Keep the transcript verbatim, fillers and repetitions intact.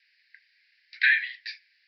Давид.